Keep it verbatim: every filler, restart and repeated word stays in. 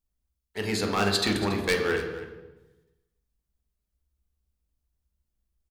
And he's a minus two twenty favorite.